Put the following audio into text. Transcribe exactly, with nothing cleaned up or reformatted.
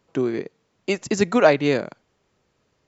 to it it's it's a good idea